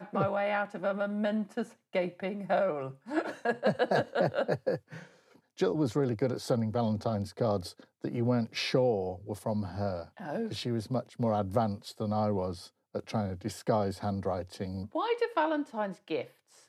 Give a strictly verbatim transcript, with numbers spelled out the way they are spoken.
my way out of a momentous gaping hole. Jill was really good at sending Valentine's cards that you weren't sure were from her. Oh. She was much more advanced than I was at trying to disguise handwriting. Why do Valentine's gifts